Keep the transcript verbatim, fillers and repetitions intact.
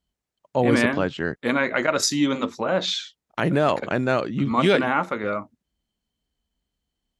Always hey, a pleasure. And I, I got to see you in the flesh. I know. Like a, I know. You, a month you, and a half ago.